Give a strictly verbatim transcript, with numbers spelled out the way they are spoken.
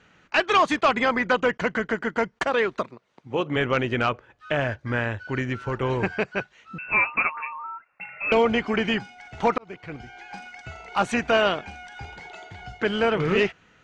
इधरों असीं तुहाडीआं उम्मीदां ते खरे उतरन। बहुत मेहरबानी जनाब। ए मैं कुड़ी दी फोटो नहीं कुड़ी दी फोटो देखण दी। असीं तां पिलर वेख